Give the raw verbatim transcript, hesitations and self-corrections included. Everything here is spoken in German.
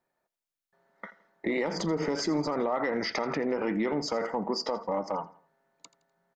Die erste Befestigungsanlage entstand in der Regierungszeit von Gustav Wasa.